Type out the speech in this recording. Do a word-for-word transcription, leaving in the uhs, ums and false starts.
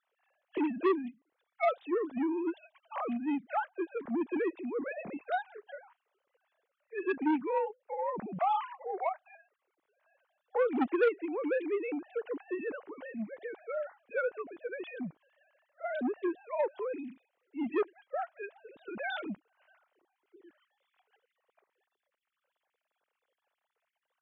She's busy. But your views on these factors of mutilation were ready to be satisfied. Is it legal or mubah or what? Was mutilating women meaning the circumcision of women reduced for genital mutilation? And this is also in Egypt's practice in Sudan.